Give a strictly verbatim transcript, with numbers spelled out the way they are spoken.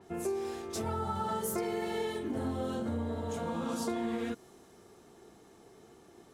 Trust in the Lord. Trust in